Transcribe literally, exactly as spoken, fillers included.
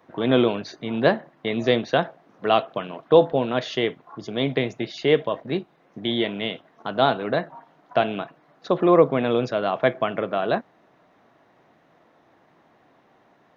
quinolones in the enzymes are block பண்ணும். Topona shape which maintains the shape of the D N A. அதான் அதோட தன்மை. So fluoroquinolones அதை affect பண்றதால